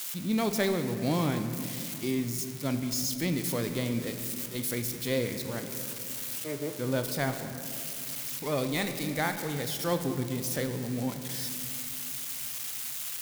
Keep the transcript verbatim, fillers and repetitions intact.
You know Taylor Lewan is going to be suspended for the game that they face the Jags, right? Mm-hmm. The left tackle. Well, Yannick Ngakoue has struggled against Taylor Lewan.